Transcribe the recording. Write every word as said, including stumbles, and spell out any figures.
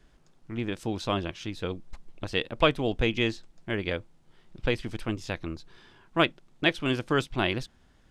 leave it full size actually, so that's it. Apply to all pages. There you go. Play through for twenty seconds. Right, next one is the first play. Let's